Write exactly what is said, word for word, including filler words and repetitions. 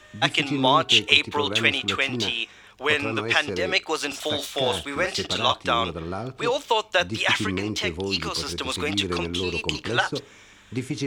Back in March, April twenty twenty, when the pandemic was in full force, we went into lockdown. We all thought that the African tech ecosystem was going to completely collapse.